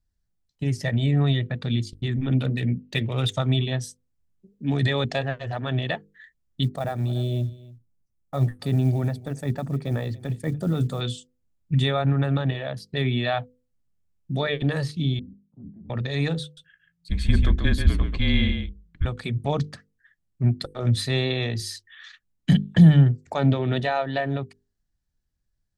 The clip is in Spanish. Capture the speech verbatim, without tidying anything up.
cristianismo y el catolicismo, en donde tengo dos familias muy devotas a esa manera. Y para mí, aunque ninguna es perfecta porque nadie es perfecto, los dos llevan unas maneras de vida buenas y por de Dios, Sí, y siento siento que que eso es eso lo es lo que, que, lo que importa. Entonces, cuando uno ya habla en lo